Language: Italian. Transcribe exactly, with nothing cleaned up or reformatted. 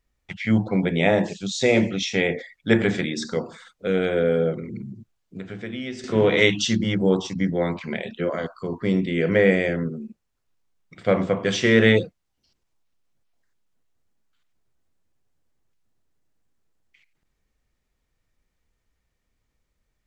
più conveniente, più semplice, le preferisco. Ehm, le preferisco e ci vivo, ci vivo anche meglio, ecco, quindi a me mh, fa- mi fa piacere.